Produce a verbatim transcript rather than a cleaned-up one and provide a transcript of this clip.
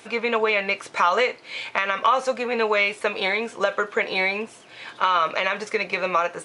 Giving away a NYX palette, and I'm also giving away some earrings, leopard print earrings, um, and I'm just going to give them out at the